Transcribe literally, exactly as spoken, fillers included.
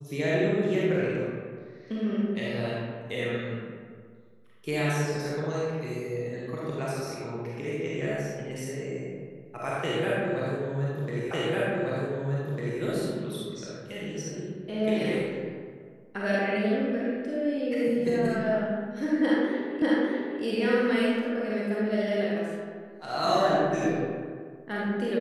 diario y el perrito. Ajá. Em, ¿qué haces? O sea, como de que en el corto plazo, así como que crees que harías en ese, aparte de llorar, igual es un momento peligroso incluso, quizás. ¿Qué harías ahí? ¿Qué harías tú? Agarraría a mi perrito y le diría, iría a un maestro para que me cambie la llave de la casa. Ah, al tiro. Al tiro.